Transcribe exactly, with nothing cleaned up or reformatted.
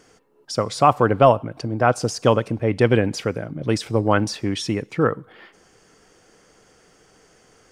So software development, I mean, that's a skill that can pay dividends for them, at least for the ones who see it through.